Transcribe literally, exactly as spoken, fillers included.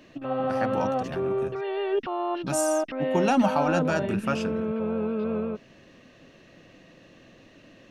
بحبه اكتر يعني وكده. بس وكلها محاولات بقت بالفشل يعني.